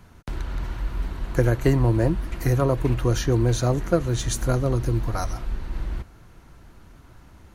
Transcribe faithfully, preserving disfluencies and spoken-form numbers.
Per aquell moment, era la puntuació més alta registrada a la temporada.